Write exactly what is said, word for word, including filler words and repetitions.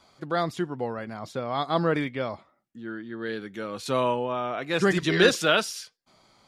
the Browns Super Bowl right now, so I'm ready to go. You're you're ready to go. So uh, I guess Drink did you beer. miss us?